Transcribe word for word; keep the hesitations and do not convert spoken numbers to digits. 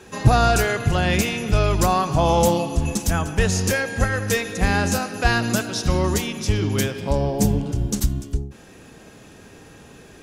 Putter playing the wrong hole. Now Mister Perfect has a fat lip, a story to withhold.